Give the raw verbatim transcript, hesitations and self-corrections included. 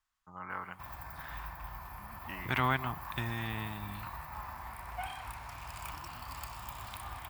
No le abren. Y Pero bueno, eh,